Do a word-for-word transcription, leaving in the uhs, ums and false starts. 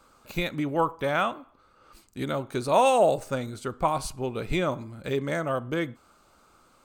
can't be worked out, you know, because all things are possible to him. Amen. Our big